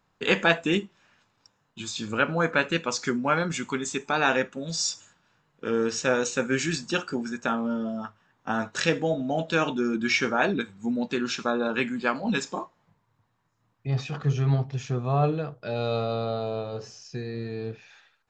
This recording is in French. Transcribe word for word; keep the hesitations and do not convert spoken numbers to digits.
Épaté, je suis vraiment épaté parce que moi-même je connaissais pas la réponse. Euh, ça, ça veut juste dire que vous êtes un, un très bon monteur de, de cheval. Vous montez le cheval régulièrement, n'est-ce pas? Bien sûr que je monte le cheval. Euh, c'est...